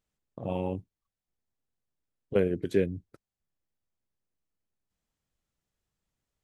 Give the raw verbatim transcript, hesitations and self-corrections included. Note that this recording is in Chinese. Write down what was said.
哦，对，不见。